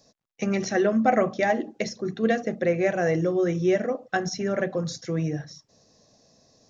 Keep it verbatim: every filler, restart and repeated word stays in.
En el salón parroquial, esculturas de preguerra del Lobo de Hierro han sido reconstruidas.